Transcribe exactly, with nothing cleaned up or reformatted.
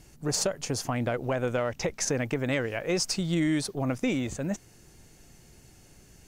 researchers find out whether there are ticks in a given area is to use one of these. And this